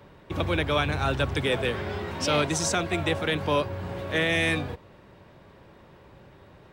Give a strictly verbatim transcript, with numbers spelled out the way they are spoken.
Hindi pa po nagawa ng Aldab together. So this is something different po. And